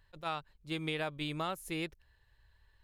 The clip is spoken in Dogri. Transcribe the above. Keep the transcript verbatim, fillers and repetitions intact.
पता जे मेरा बीमा सेह्त